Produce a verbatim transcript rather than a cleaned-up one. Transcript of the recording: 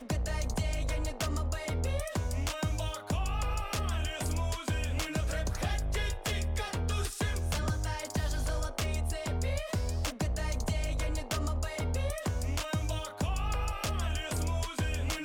Гадай, где я не дома, бэйби. Мы бокали смузи, мы на трэп-хэте дико тусим. Золотая чаша, золотые цепи. Гадай, где я не дома, бэйби. Мы бокали смузи, мы